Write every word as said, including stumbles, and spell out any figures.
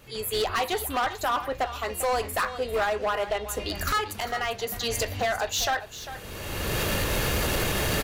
Easy. I just marked off with a pencil exactly where I wanted them to be cut, and then I just used a pair of sharp